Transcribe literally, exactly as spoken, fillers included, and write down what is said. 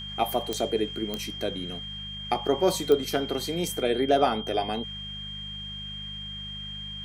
ha fatto sapere il Primo Cittadino. A proposito di centrosinistra, è rilevante la mancata